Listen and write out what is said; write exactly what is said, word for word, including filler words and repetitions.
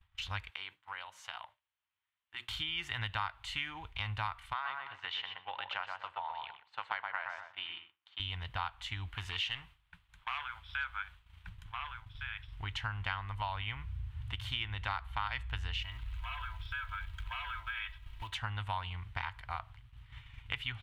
just like a braille cell. The keys in the dot two and dot five position will adjust the volume. So if I press the key in the dot two position, volume seven, volume six, we turn down the volume. The key in the dot five position, volume seven, volume eight, will turn the volume back up. If you